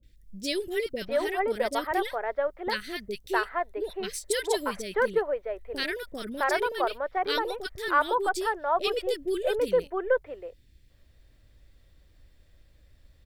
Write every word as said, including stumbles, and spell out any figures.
ଯେଉଁଭଳି ବ୍ୟବହାର କରାଯାଉଥିଲା ତାହା ଦେଖି ମୁଁ ଆଶ୍ଚର୍ଯ୍ୟ ହୋଇଯାଇଥିଲି, କାରଣ କର୍ମଚାରୀମାନେ ଆମ କଥା ନ ବୁଝି ଏମିତି ବୁଲୁଥିଲେ।